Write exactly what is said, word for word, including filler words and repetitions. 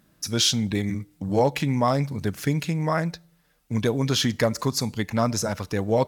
zwischen dem Walking Mind und dem Thinking Mind. Und der Unterschied, ganz kurz und prägnant, ist einfach, der Walking